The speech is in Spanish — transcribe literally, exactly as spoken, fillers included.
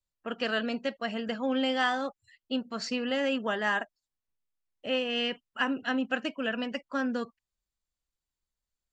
porque realmente pues él dejó un legado imposible de igualar. Eh, a, a mí particularmente cuando